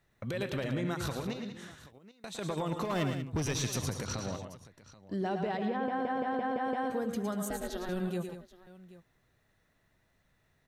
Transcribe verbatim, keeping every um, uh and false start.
הבלט בימים האחרונים, שברון כהן הוא זה שצוחק אחרון. לבעיה עשרים ואחת סבג' רעיון גיאו.